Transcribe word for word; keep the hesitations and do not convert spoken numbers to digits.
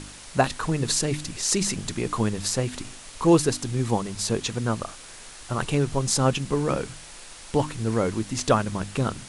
That coin of safety, ceasing to be a coin of safety, caused us to move on in search of another, and I came upon Sergeant Barreau, blocking the road with his dynamite gun.